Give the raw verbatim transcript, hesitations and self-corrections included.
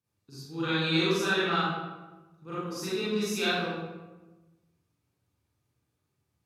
Zbúranie Jeruzalema v roku sedemdesiatom